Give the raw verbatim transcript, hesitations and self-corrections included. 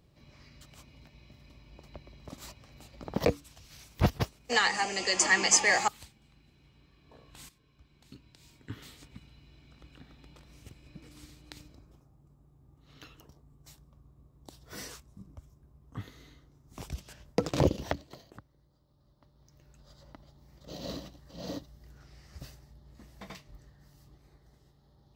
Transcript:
Not having a good time at Spirit Hall.